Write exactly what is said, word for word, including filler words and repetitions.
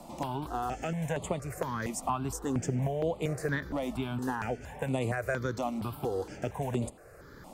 Uh, under twenty-fives are listening to more internet radio now than they have ever done before, according to